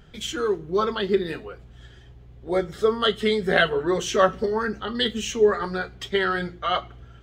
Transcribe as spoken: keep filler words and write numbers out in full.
Make sure, what am I hitting it with? With some of my canes that have a real sharp horn, I'm making sure I'm not tearing up